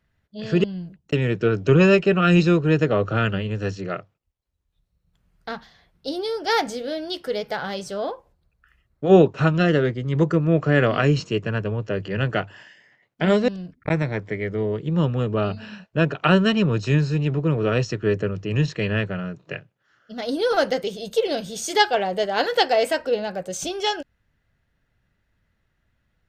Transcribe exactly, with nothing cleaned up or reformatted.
う振り返ん。ってみると、どれだけの愛情をくれたかわからない犬たちが。あ、犬が自分にくれた愛情。を考えた時に僕も彼らをうん。愛していたなと思ったわけよ。なんか、あうの時ん。わかんなかったけど、今思えば、うん。なんかあんなにも純粋に僕のことを愛してくれたのって犬しかいないかなって。まあ、犬はだって生きるの必死だから、だってあなたが餌くれなかったら死んじゃう